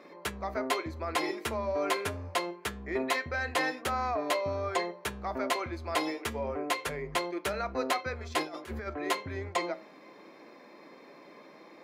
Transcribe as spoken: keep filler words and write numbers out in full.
Cafe policeman win fall. Independent boy. Cafe policeman win fall. Hey, tout dans la boîte à Michel, qui fait bling bling,